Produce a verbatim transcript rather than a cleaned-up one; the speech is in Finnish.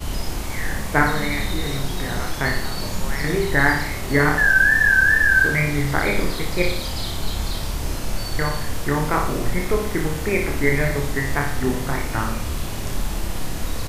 tämmöinen ilmiö sairaanhoitoa lisää. Ja tunneillista edustikin, jo, jonka uusin tutkimus tietokirjoituksesta julkaistaan.